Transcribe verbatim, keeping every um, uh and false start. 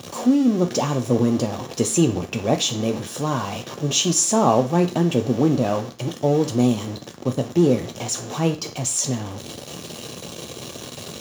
Queen looked out of the window to see in what direction they would fly, when she saw right under the window an old man with a beard as white as snow.